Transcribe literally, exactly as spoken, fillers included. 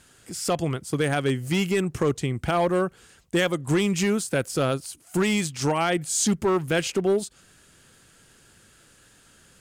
supplement. So they have a vegan protein powder. They have a green juice that's uh, freeze-dried super vegetables.